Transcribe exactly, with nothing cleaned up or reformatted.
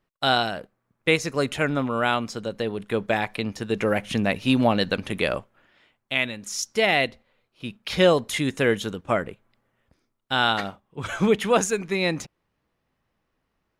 uh, basically turn them around so that they would go back into the direction that he wanted them to go. And instead, he killed two-thirds of the party, uh, which wasn't the intent.